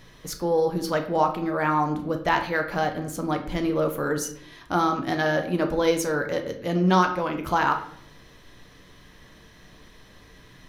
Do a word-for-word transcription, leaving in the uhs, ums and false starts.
school who's like walking around with that haircut and some like penny loafers um, and a, you know, blazer and not going to clap.